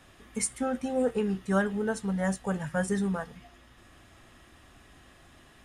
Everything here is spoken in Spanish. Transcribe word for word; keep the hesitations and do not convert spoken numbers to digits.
Este último emitió algunas monedas con la faz de su mano.